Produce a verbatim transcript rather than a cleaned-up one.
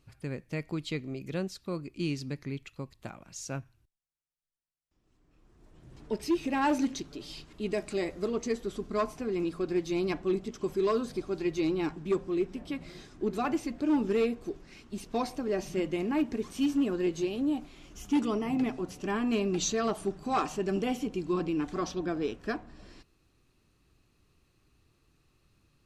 zahteve tekućeg migrantskog i izbegličkog talasa. Od svih različitih i dakle vrlo često suprotstavljenih određenja, političko-filozofskih određenja biopolitike, u dvadeset prvom veku ispostavlja se da je najpreciznije određenje stiglo naime od strane Michela Foucaulta sedamdesetih godina prošloga veka,